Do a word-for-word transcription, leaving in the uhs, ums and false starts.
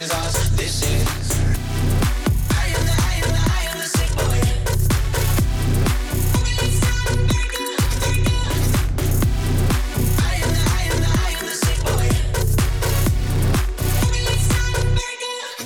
This is I am the, I am the, I am the sick boy. I am the, I am the, I am the sick boy.